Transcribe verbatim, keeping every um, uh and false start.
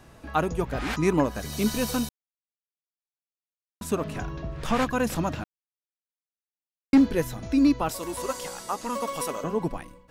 आरोग्यकारी निर्मलकारी impression सुरक्षा थरकरे समाधान impression तीन पार्श्व सुरक्षा आपणक फसलर रोग पाई।